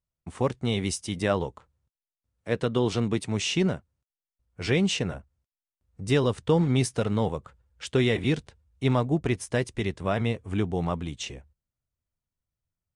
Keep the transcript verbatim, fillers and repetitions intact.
комфортнее вести диалог. Это должен быть мужчина? Женщина? Дело в том, мистер Новак, что я Вирт и могу предстать перед вами в любом обличье.